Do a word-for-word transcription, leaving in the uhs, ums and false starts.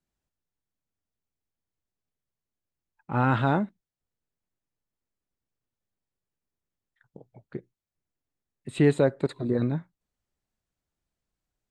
Ajá. Ok. Sí, exacto, es Juliana.